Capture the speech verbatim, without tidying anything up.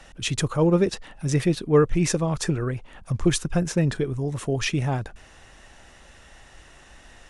but she took hold of it as if it were a piece of artillery and pushed the pencil into it with all the force she had.